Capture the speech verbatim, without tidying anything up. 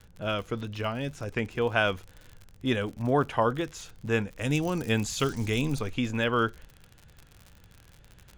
uh, for the Giants. I think he'll have, you know, more targets than anyone in certain games. Like, he's never